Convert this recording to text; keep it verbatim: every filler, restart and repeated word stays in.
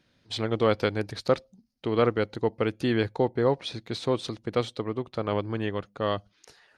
mis on ka toetajaid näiteks Tartu tarbijate kooperatiivi ehk Coopi kauplused, kes soodsalt või tasuta produkte annavad mõnikord ka